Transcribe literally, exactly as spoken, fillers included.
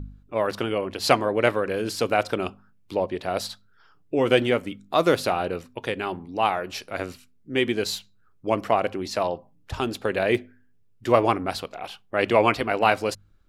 or it's going to go into summer, whatever it is. So that's going to blow up your test. Or then you have the other side of, okay, now I'm large. I have maybe this one product and we sell tons per day. Do I want to mess with that, right? Do I want to take my live list